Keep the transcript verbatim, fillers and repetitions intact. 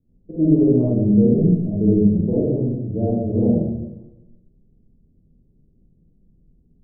Toeren naar het museum en weer in Tolken weg rond.